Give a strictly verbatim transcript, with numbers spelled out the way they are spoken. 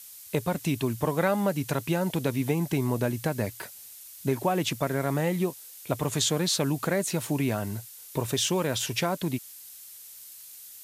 è partito il programma di trapianto da vivente in modalità D E C, del quale ci parlerà meglio la professoressa Lucrezia Furian, professore associato di